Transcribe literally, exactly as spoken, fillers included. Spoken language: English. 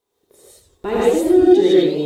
By simply dreaming,